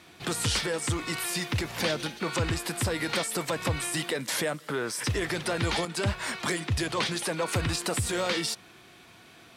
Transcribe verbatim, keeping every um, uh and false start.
Bist du schwer suizidgefährdet, nur weil ich dir zeige, dass du weit vom Sieg entfernt bist. Irgendeine Runde bringt dir doch nichts, denn auch wenn ich das höre, ich